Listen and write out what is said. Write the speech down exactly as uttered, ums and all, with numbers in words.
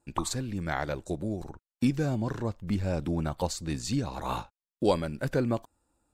تسلم على القبور إذا مرت بها دون قصد الزيارة. ومن أتى المقام